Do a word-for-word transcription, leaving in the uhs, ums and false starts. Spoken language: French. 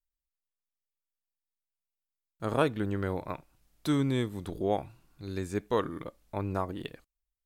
Règle numéro un. Tenez-vous droit, les épaules en arrière.